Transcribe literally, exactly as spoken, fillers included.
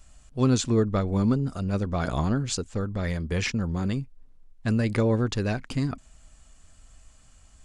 One is lured by women, another by honors, a third by ambition or money, and they go over to that camp.